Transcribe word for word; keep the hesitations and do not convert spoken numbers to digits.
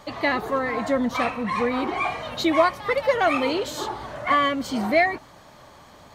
Uh, for a German Shepherd breed. She walks pretty good on leash. Um, she's very